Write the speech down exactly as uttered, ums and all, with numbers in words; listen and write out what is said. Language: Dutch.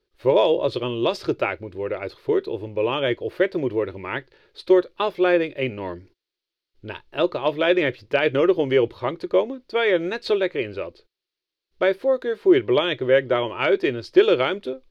Vooral als er een lastige taak moet worden uitgevoerd of een belangrijke offerte moet worden gemaakt, stoort afleiding enorm. Na elke afleiding heb je tijd nodig om weer op gang te komen, terwijl je er net zo lekker in zat. Bij voorkeur voer je het belangrijke werk daarom uit in een stille ruimte